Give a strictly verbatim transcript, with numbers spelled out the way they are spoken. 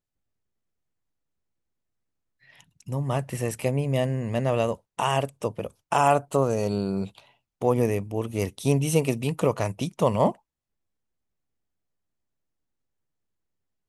No mates, sabes que a mí me han, me han hablado harto, pero harto del pollo de Burger King. Dicen que es bien crocantito, ¿no?